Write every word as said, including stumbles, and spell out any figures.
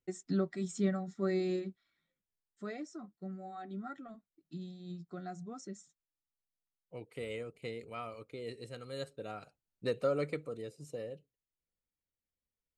Es, lo que hicieron fue, fue eso, como animarlo y con las voces. Ok, ok, wow, ok, esa no me la esperaba. De todo lo que podría suceder.